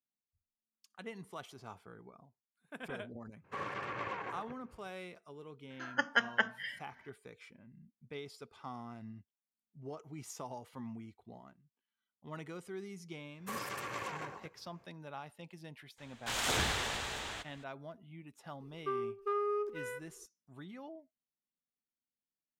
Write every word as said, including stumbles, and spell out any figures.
I didn't flesh this out very well. Fair warning. I want to play a little game of fact or fiction based upon what we saw from week one. I want to go through these games. I'm going to pick something that I think is interesting about it. And I want you to tell me, is this real